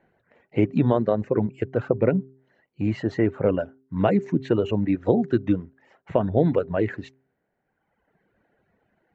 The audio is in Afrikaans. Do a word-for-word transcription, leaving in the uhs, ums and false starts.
Het iemand dan vir hom ete gebring? Jesus sê vir hulle, my voedsel is om die wil te doen van hom wat my gestuur